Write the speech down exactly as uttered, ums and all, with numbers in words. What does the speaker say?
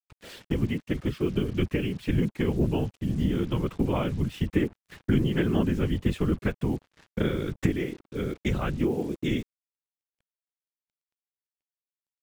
Et vous dites quelque chose de, de terrible, c'est Luc Rouban qui le dit dans votre ouvrage, vous le citez, le nivellement des invités sur le plateau euh, télé euh, et radio est